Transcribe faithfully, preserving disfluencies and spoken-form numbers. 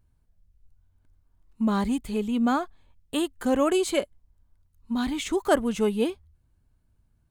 મારી થેલીમાં એક ગરોળી છે. મારે શું કરવું જોઈએ?